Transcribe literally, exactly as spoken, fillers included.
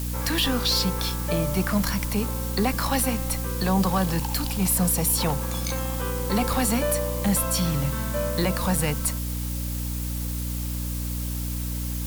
Toujours chic et décontracté, La Croisette, l'endroit de toutes les sensations. La Croisette, un style. La Croisette,